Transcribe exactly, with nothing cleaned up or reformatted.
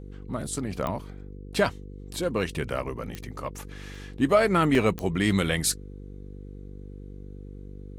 Meinst du nicht auch? Tja, zerbrich dir darüber nicht den Kopf. Die beiden haben ihre Probleme längst